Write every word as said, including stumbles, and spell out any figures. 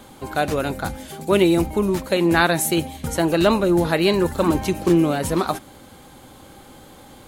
ka doranka wani yankulu kai naran sai sanga lambai har yanno kamanti kunno ya zama